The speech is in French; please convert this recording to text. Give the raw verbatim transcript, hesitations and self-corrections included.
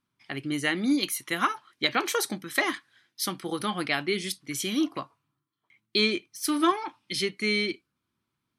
avec mes amis, et cetera. Il y a plein de choses qu'on peut faire sans pour autant regarder juste des séries, quoi. Et souvent, j'étais